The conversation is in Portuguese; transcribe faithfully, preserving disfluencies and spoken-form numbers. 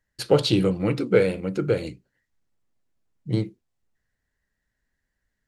Esportiva, muito bem, muito bem. E